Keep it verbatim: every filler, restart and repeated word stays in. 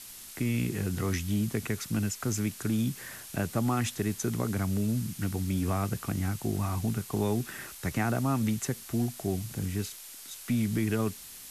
droždí, tak jak jsme dneska zvyklí, tam má čtyřicet dva gramů, nebo mívá takhle nějakou váhu takovou, tak já dávám víc jak půlku, takže spíš bych dal